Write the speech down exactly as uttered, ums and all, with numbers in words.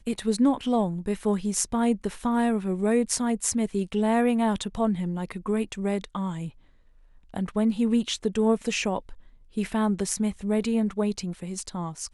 It was not long before he spied the fire of a roadside smithy glaring out upon him like a great red eye, and when he reached the door of the shop, he found the smith ready and waiting for his task.